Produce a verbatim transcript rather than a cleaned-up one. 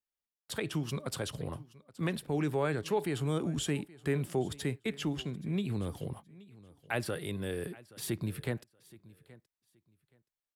tre tusind og tres kroner, mens Holy Voyager toogfirs hundrede U C den fås til et tusind ni hundrede kroner. Altså en øh, signifikant